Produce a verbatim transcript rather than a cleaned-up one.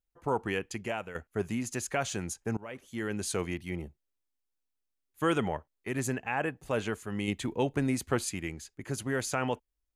appropriate to gather for these discussions than right here in the Soviet Union. Furthermore, it is an added pleasure for me to open these proceedings because we are simultaneously